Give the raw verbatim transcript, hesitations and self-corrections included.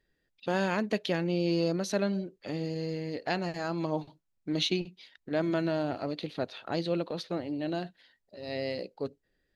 فعندك يعني مثلا آه، انا يا عم اهو ماشي. لما انا قريت الفتح، عايز اقول لك اصلا ان انا آه، كنت